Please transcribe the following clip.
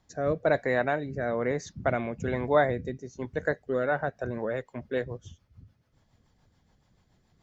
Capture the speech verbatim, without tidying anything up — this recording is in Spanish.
Usado para crear analizadores para muchos lenguajes, desde simples calculadoras hasta lenguajes complejos.